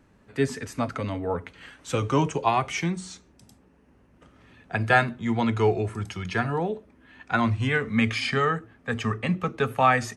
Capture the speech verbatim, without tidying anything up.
This, it's not gonna work. So go to options, and then you want to go over to general, and on here make sure that your input device